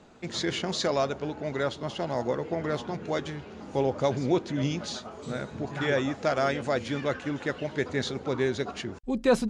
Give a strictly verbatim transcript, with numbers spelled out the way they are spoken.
Tem que ser chancelada pelo Congresso Nacional. Agora, o Congresso não pode colocar um outro índice, né, porque aí estará invadindo aquilo que é competência do Poder Executivo. O texto